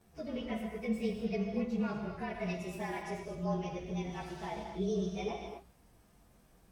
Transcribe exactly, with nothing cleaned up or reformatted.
Unica să putem să includem ultima bucată necesară acestor norme de punere în aplicare, limitele,